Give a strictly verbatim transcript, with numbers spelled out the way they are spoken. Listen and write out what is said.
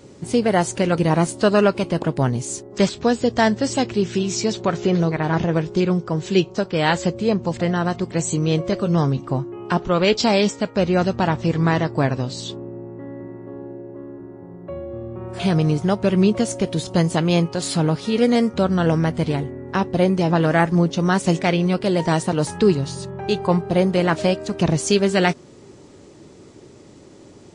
Si verás que lograrás todo lo que te propones. Después de tantos sacrificios por fin lograrás revertir un conflicto que hace tiempo frenaba tu crecimiento económico. Aprovecha este periodo para firmar acuerdos. Géminis, no permitas que tus pensamientos solo giren en torno a lo material. Aprende a valorar mucho más el cariño que le das a los tuyos, y comprende el afecto que recibes de la